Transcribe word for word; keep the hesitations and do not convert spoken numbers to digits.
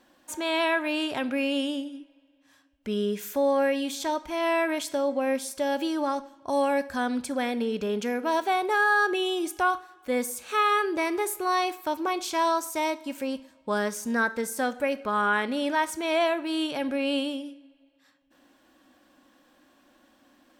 Mary and Bree. Before you shall perish, the worst of you all, or come to any danger of enemy's thrall, this hand and this life of mine shall set you free. Was not this of brave bonny lass Mary and Bree?